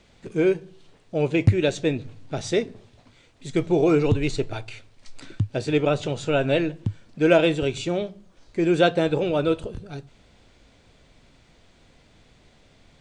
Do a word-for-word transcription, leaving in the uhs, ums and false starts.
qu'eux ont vécu la semaine passée, puisque pour eux, aujourd'hui, c'est Pâques, la célébration solennelle de la résurrection que nous atteindrons à notre... À